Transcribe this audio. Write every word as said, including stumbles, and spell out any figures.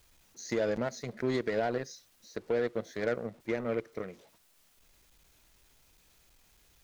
Si además incluye pedales, se puede considerar un piano electrónico.